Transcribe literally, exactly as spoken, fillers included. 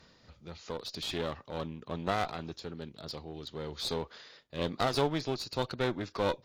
their thoughts to share on, on that and the tournament as a whole as well. So um, as always, loads to talk about. We've got